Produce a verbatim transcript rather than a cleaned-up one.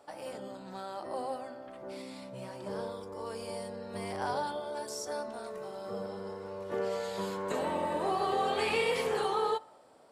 Ilma on ja jalkojemme alla sama maa.